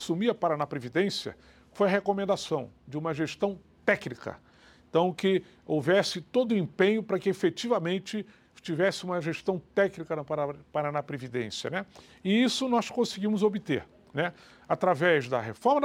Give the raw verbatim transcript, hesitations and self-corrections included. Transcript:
assumir a Paraná Previdência, foi a recomendação de uma gestão técnica. Então, que houvesse todo o empenho para que efetivamente tivesse uma gestão técnica na Paraná Previdência, né? E isso nós conseguimos obter, né? Através da reforma